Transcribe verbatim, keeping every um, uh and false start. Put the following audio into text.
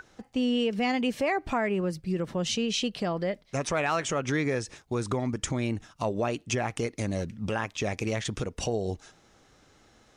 The Vanity Fair party was beautiful. She she killed it. That's right. Alex Rodriguez was going between a white jacket and a black jacket. He actually put a pole